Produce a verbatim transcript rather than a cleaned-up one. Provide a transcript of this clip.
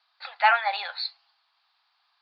resultaron heridos.